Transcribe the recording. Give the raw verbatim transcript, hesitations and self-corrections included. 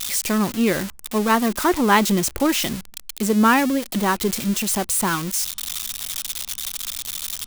external ear, or rather cartilaginous portion, is admirably adapted to intercept sounds.